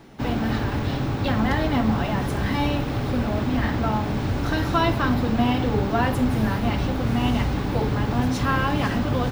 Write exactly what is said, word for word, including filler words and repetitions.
เป็นนะคะอย่างแรกเลยเนี่ยหมออยากจะให้คุณโอ๊ตเนี่ยลองค่อยๆฟังคุณแม่ดูว่าจริงๆแล้วเนี่ยที่คุณแม่เนี่ยปลุกมาตอนเช้าอยากให้คุณโอ๊ต